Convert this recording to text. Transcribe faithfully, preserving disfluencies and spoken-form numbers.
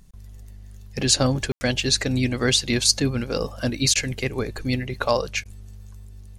It is home to Franciscan University of Steubenville and Eastern Gateway Community College.